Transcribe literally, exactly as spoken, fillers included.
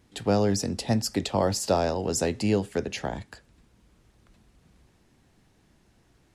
Dweller's intense guitar style was ideal for the track.